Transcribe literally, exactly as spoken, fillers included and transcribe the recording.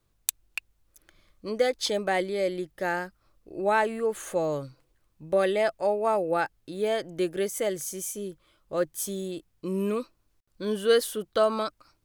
Ndechimbalie lika wayo fo bole owawa ye degré celsius oti nu nzue sutoma.